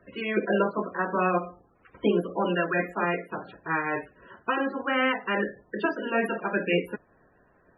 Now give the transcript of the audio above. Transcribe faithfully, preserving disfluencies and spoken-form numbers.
do a lot of other things on their website, such as underwear and just loads of other bits.